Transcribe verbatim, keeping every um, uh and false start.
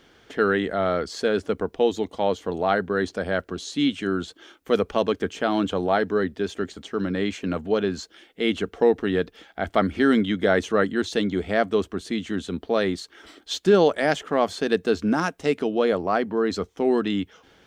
Secretary uh, says the proposal calls for libraries to have procedures for the public to challenge a library district's determination of what is age appropriate. If I'm hearing you guys right, you're saying you have those procedures in place. Still, Ashcroft said it does not take away a library's authority